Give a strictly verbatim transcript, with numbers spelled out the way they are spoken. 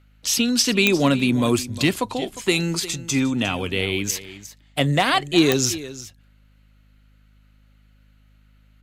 seems to be one of the most difficult things to do nowadays, and that is